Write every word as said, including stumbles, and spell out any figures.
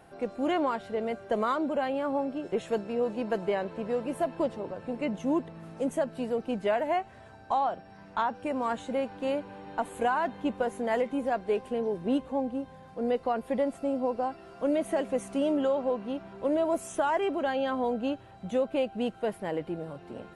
कि पूरे माशरे में तमाम बुराइयां होंगी, रिश्वत भी होगी, बददयांती भी होगी, सब कुछ होगा, क्योंकि झूठ इन सब चीजों की जड़ है। और आपके माशरे के अफराद की पर्सनैलिटीज आप देख लें, वो वीक होंगी, उनमें कॉन्फिडेंस नहीं होगा, उनमें सेल्फ एस्टीम लो होगी, उनमें वो सारी बुराइयां होंगी जो कि एक वीक पर्सनैलिटी में होती हैं।